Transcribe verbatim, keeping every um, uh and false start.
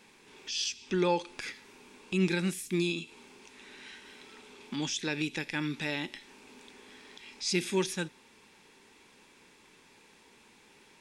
Sploc ingrănsni, moș la vita campè, se forse